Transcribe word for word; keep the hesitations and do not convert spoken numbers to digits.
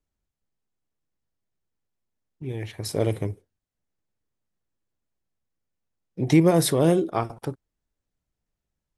ماشي، هسألك أنا. دي بقى سؤال أعتقد